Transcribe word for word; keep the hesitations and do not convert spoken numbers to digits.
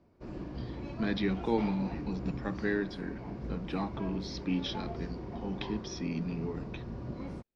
Magiacomo was the preparator of Jocko's Speed Shop in Poughkeepsie, New York.